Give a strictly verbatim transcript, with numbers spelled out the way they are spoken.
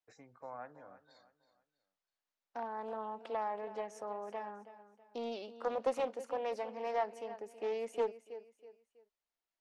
Cinco años. Ah, no, claro, ya es hora. ¿Y cómo te sientes con ella en general? ¿Sientes que sí?